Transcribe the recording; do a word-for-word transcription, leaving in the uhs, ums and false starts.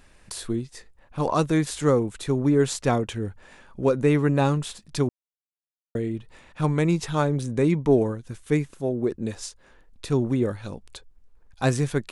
Sweet, how others strove till we are stouter, what they renounced till we are afraid, how many times they bore the faithful witness till we are helped, as if a